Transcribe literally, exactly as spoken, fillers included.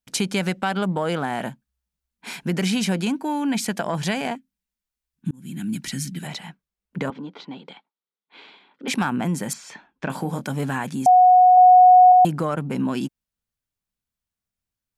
Určitě vypadl boiler. Vydržíš hodinku, než se to ohřeje? Mluví na mě přes dveře. Dovnitř nejde. Když mám menzes, trochu ho to vyvádí z... Igor by mojí